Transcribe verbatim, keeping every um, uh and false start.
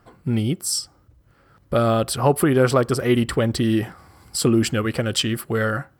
needs. But hopefully there's like this eighty twenty solution that we can achieve where